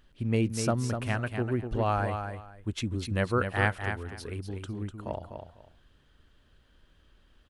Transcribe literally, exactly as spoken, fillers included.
He made some mechanical reply, which he was never afterwards able to recall.